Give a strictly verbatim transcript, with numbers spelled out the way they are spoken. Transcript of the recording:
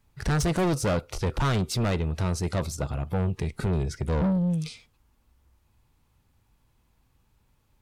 炭水化物は、例えばパンいちまいでも炭水化物だからボンってくるんですけど、うん、